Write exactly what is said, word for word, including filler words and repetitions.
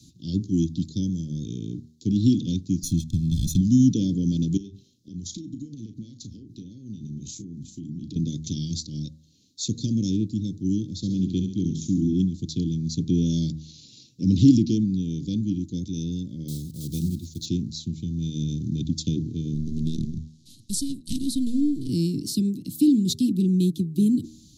afbrud, de kommer øh, på de helt rigtige tidspunkter. Altså lige der, hvor man er ved, og måske begynder at lægge mærke til, at det er jo en animationsfilm i den der klare streg. Så kommer der et af de her brud, og så er man igen bliver man suget ind i fortællingen. Så det er jamen, helt igennem øh, vanvittigt godt lavet, og, og vanvittigt fortjent, synes jeg, med, med de tre øh, nomineringer. Og så er der så nogen, øh, som film måske vil make vinde.